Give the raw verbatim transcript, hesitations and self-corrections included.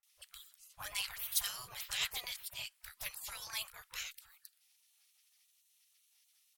when they are so misogynistic or controlling or backward.